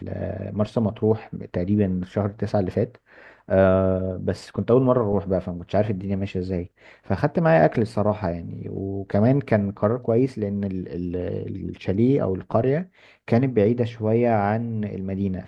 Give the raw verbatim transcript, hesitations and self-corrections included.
مرسى مطروح تقريبا شهر تسعة اللي فات. آه بس كنت اول مره اروح بقى، فما كنتش عارف الدنيا ماشيه ازاي. فاخدت معايا اكل الصراحه يعني، وكمان كان قرار كويس لان ال ال الشاليه او القريه كانت بعيده شويه عن المدينه،